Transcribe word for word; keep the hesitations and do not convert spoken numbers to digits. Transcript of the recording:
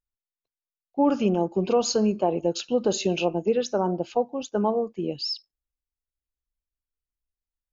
Coordina el control sanitari d'explotacions ramaderes davant de focus de malalties.